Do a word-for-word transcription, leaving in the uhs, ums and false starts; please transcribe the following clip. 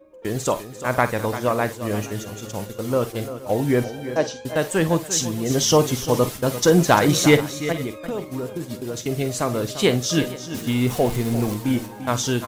选手。那大家都知道赖志源选手是从这个乐天投援，但其实在最后几年的时候，其实投的比较挣扎一些，他也克服了自己这个先天上的限制以及后天的努力，那是